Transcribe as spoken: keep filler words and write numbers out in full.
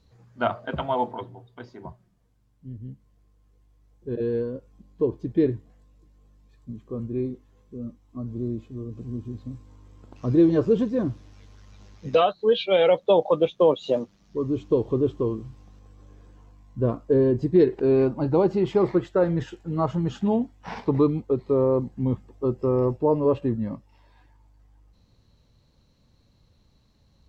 Да, это мой вопрос был. Спасибо. Угу. Э, то, теперь, секундочку, Андрей, Андрей еще должен подключиться. Андрей, меня слышите? Да, слышу. Рафтов, Ходыштов всем. Ходыштов, Ходыштов. Да, э, теперь э, давайте еще раз почитаем миш, нашу мишну, чтобы это, мы это, плавно вошли в нее.